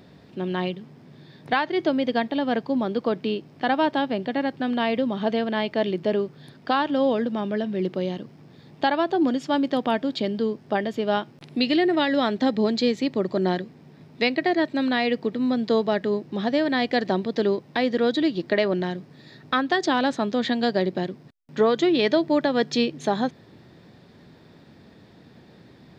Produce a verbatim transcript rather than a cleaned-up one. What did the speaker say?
నాయుడు రాత్రి తొమ్మిది గంటల వరకు మందు కొట్టి తర్వాత వెంకటరత్నం నాయుడు మహాదేవ నాయకర్లిద్దరూ కారులో ఓల్డ్ మామూళం వెళ్ళిపోయారు. తర్వాత మునిస్వామితో పాటు చందు, బండశివ మిగిలిన వాళ్ళు అంతా భోంచేసి పడుకున్నారు. వెంకటరత్నం నాయుడు కుటుంబంతో పాటు మహాదేవ నాయకర్ దంపతులు ఐదు రోజులు ఇక్కడే ఉన్నారు. అంతా చాలా సంతోషంగా గడిపారు. రోజు ఏదో పూట వచ్చి సహ